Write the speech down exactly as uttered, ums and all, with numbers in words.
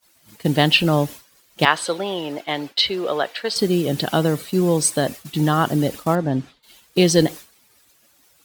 conventional gasoline and to electricity and to other fuels that do not emit carbon is an